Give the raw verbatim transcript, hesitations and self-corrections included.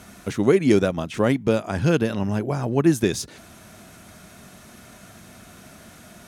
commercial radio that much, right? But I heard it and I'm like, wow, what is this?